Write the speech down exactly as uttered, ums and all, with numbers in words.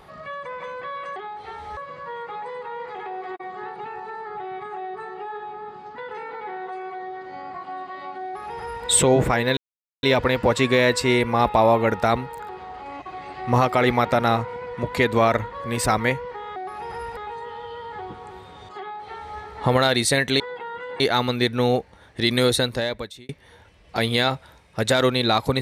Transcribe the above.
So finally આપણે પહોંચી ગયા છીએ મા પાવાગઢ ધામ, મહાકાળી માતાના મુખ્ય દ્વારની સામે. હમણાં રિસેન્ટલી આ મંદિરનું રિનોવેશન થયા પછી અહીંયા હજારોની લાખોની